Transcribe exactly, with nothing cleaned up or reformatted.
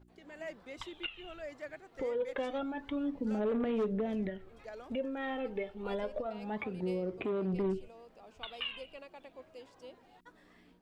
Polkaramatun kumaluma Uganda. Gimara de malakwa maki gor kendi. সবাই ঈদের কেনাকাটা করতে এসেছে